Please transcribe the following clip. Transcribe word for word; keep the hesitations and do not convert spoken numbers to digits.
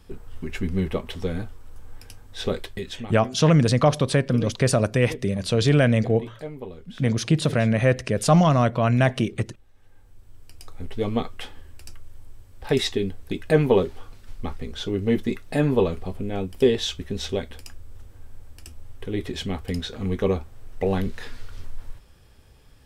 which we've moved up to there. Ja se oli, mitä siinä kaksituhattaseitsemäntoista kesällä tehtiin, että se oli silleen niin kuin, niin kuin skitsofreeninen hetki, että samaan aikaan näki, että go to the unmapped, paste in the envelope mapping. So we've moved the envelope up, and now this we can select, delete its mappings, and we got a blank